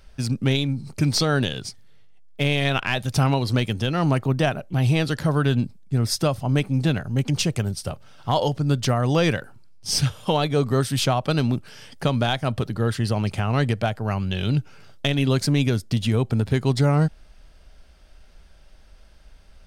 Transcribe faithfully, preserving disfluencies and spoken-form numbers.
his main concern is. And at the time I was making dinner, I'm like, well, Dad, my hands are covered in, you know, stuff. I'm making dinner, making chicken and stuff. I'll open the jar later. So I go grocery shopping and we come back. I put the groceries on the counter. I get back around noon. And he looks at me, he goes, did you open the pickle jar?